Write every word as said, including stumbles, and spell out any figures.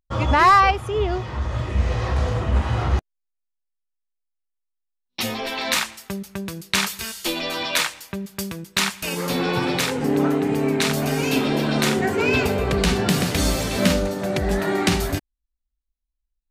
Bye! See you!